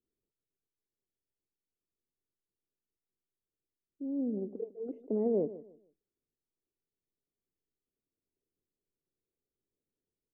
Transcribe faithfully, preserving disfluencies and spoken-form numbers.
Hmm, duymuştum, evet.